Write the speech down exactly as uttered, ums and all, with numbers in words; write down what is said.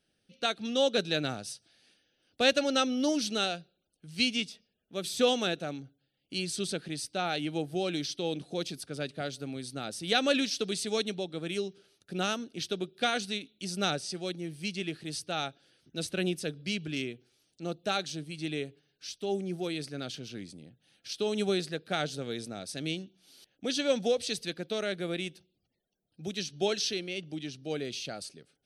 так много для нас. Поэтому нам нужно видеть во всем этом Иисуса Христа, Его волю и что Он хочет сказать каждому из нас. И я молюсь, чтобы сегодня Бог говорил к нам, и чтобы каждый из нас сегодня видели Христа на страницах Библии, но также видели, что у Него есть для нашей жизни, что у Него есть для каждого из нас. Аминь. Мы живем в обществе, которое говорит, будешь больше иметь, будешь более счастлив.